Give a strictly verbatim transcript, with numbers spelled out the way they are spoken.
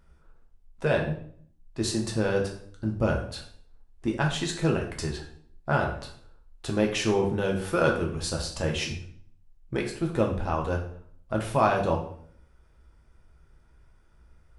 Then, disinterred and burnt, the ash is collected and, to make sure of no further resuscitation, mixed with gunpowder and fired on.